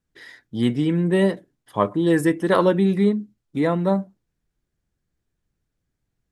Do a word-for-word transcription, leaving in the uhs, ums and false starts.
Yediğimde farklı lezzetleri alabildiğim bir yandan